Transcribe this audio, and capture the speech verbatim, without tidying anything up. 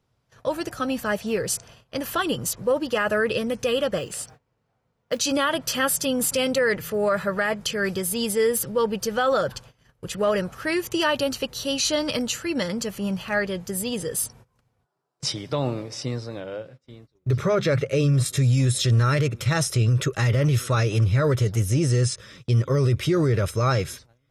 over the coming five years, and the findings will be gathered in a database. A genetic testing standard for hereditary diseases will be developed, which will improve the identification and treatment of inherited diseases. The project aims to use genetic testing to identify inherited diseases in early period of life.